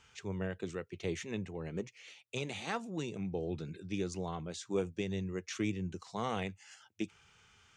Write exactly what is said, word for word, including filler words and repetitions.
to America's reputation and to our image? And have we emboldened the Islamists who have been in retreat and decline? Because